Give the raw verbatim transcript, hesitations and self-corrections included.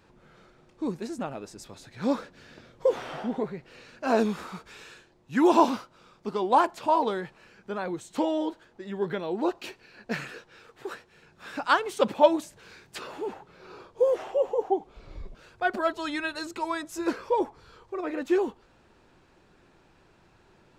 Ooh, this is not how this is supposed to go. Ooh, um, you all look a lot taller than I was told that you were gonna look. I'm supposed to. My parental unit is going to. What am I gonna do?